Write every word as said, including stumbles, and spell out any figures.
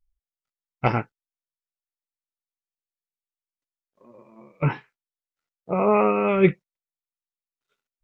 Ajá. Ay,